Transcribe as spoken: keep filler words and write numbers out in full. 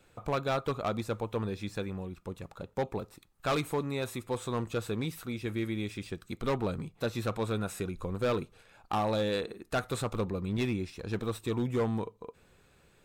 plagátoch, aby sa potom režiséri mohli poťapkať po pleci. Kalifornia si v poslednom čase myslí, že vie vyriešiť všetky problémy. Stačí sa pozrieť na Silicon Valley. Ale takto sa problémy neriešia. Že proste ľuďom